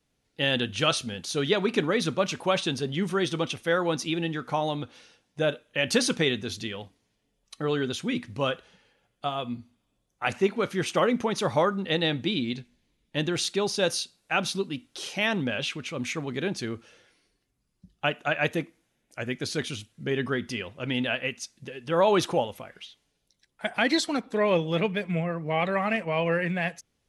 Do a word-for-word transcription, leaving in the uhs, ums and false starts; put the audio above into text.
and adjustment. So yeah, we can raise a bunch of questions, and you've raised a bunch of fair ones, even in your column that anticipated this deal earlier this week. But um, I think if your starting points are Harden and Embiid, and their skill sets absolutely can mesh, which I'm sure we'll get into, I, I, I think I think the Sixers made a great deal. I mean, it's there are always qualifiers. I, I just want to throw a little bit more water on it while we're in that